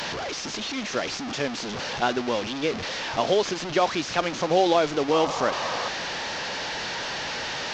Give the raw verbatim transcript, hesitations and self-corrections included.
race. It's a huge race in terms of uh, the world. You can get uh, horses and jockeys coming from all over the world for it.